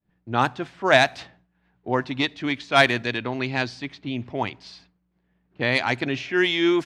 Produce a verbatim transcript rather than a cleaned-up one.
not to fret or to get too excited that it only has sixteen points. Okay, I can assure you